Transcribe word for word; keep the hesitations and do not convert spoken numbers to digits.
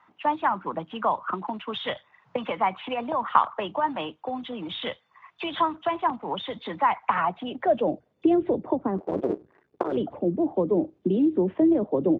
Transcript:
专项组的机构横空出世，并且在七月六号被官媒公之于世。据称，专项组是旨在打击各种颠覆破坏活动、暴力恐怖活动、民族分裂活动、